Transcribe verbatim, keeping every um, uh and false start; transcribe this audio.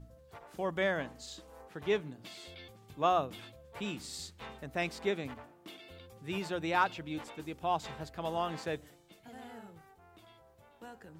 forbearance, forgiveness, love, peace, and thanksgiving. These are the attributes that the apostle has come along and said, hello, welcome.